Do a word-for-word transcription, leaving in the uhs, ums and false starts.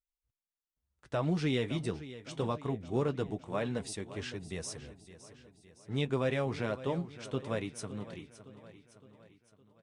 К тому же я видел, что вокруг города буквально все кишит бесами. Не говоря уже о том, что творится внутри.